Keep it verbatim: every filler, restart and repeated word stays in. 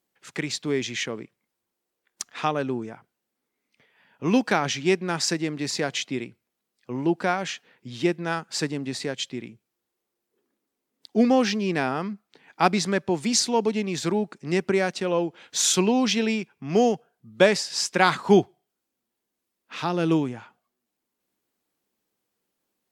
v Kristu Ježišovi. Halelúja. Lukáš jeden sedemdesiatštyri. Lukáš jeden sedemdesiatštyri. Umožní nám, aby sme po vyslobodení z rúk nepriateľov slúžili mu bez strachu. Halelúja.